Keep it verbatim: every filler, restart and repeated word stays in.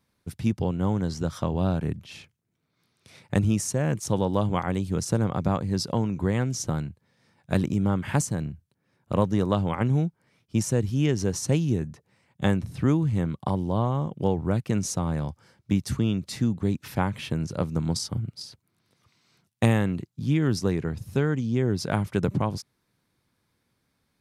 of people known as the Khawarij. And he said, sallallahu alayhi wasallam, about his own grandson, Al-Imam Hassan, radiyallahu anhu, he said, he is a Sayyid, and through him Allah will reconcile between two great factions of the Muslims. And years later, thirty years after the Prophet